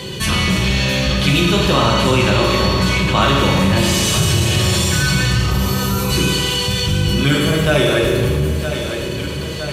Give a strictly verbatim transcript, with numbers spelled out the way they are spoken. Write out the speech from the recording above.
君にとっては脅威だろうけど悪く思えない。抜かれたい相手と